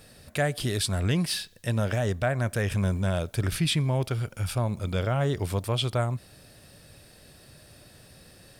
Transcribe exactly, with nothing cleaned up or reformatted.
Kijk je eens naar links en dan rij je bijna tegen een uh, televisiemotor van de R A I, of wat was het aan?